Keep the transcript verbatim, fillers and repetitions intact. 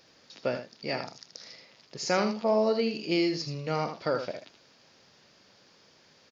But yeah, the sound quality is not perfect.